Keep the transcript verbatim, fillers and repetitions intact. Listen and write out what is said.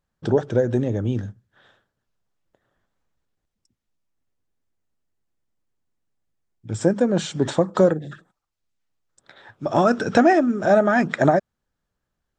تروح تلاقي الدنيا جميله. بس انت مش بتفكر. اه انت تمام، انا معاك، انا